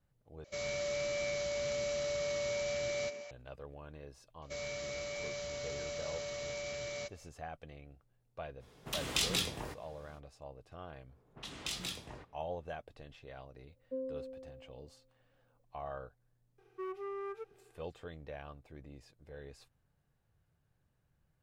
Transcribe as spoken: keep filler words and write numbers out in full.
with another one is on the conveyor belt. This is happening by the, by the buildings all around us all the time. All of that potentiality, those potentials, are filtering down through these various